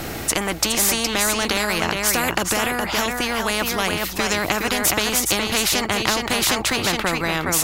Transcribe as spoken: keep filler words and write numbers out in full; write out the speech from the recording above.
in the D C, Maryland area start a better, healthier way of life through their evidence-based inpatient and outpatient treatment programs.